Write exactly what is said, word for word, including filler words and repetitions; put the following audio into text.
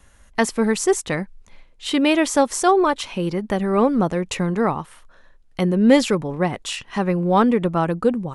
As for her sister, she made herself so much hated that her own mother turned her off, and the miserable wretch, having wandered about a good while,